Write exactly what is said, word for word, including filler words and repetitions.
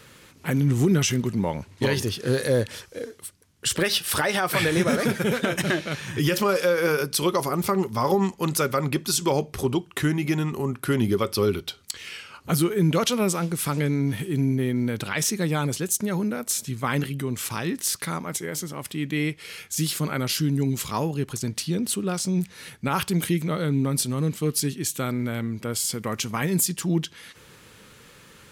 Einen wunderschönen guten Morgen. Ja, richtig. Äh, äh, sprech Freiherr von der Leber weg. Jetzt mal äh, zurück auf Anfang. Warum und seit wann gibt es überhaupt Produktköniginnen und Könige? Was soll das? Also in Deutschland hat es angefangen in den dreißiger Jahren des letzten Jahrhunderts. Die Weinregion Pfalz kam als erstes auf die Idee, sich von einer schönen jungen Frau repräsentieren zu lassen. Nach dem Krieg neunzehnhundertneunundvierzig ist dann ähm, das Deutsche Weininstitut